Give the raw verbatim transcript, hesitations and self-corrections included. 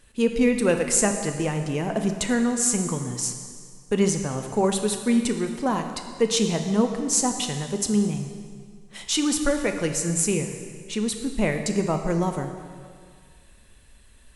He appeared to have accepted the idea of eternal singleness, but Isabel, of course, was free to reflect that she had no conception of its meaning. She was perfectly sincere. She was prepared to give up her lover.